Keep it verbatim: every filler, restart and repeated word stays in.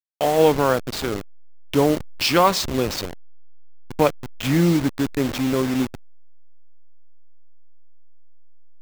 all of our episodes. Don't just listen, but do the good things you know you need